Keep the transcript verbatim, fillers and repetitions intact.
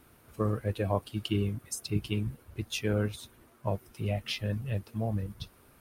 A photographer at a hockey game is taking pictures of the action at the moment.